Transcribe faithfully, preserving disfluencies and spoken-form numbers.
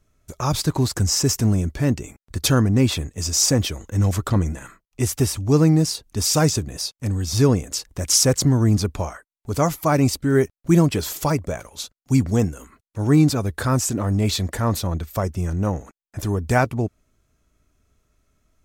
The obstacles consistently impending, determination is essential in overcoming them. It's this willingness, decisiveness, and resilience that sets Marines apart. With our fighting spirit, we don't just fight battles, we win them. Marines are the constant our nation counts on to fight the unknown. And through adaptable